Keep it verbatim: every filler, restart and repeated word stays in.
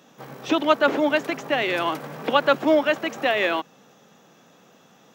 Sur droite à fond, reste extérieur. Droite à fond, reste extérieur.